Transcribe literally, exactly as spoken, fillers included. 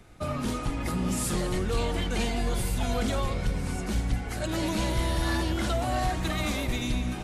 Solo tengo sueños en un mundo gris.